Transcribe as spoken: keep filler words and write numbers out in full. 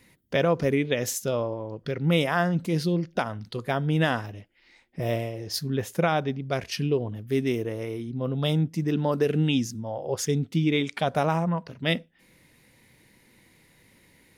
però per il resto, per me anche soltanto camminare eh, sulle strade di Barcellona e vedere i monumenti del modernismo o sentire il catalano, per me